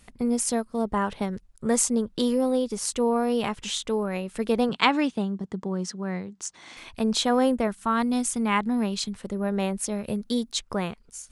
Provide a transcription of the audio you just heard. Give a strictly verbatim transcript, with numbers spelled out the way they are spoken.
in a circle about him, listening eagerly to story after story, forgetting everything but the boy's words, and showing their fondness and admiration for the romancer in each glance.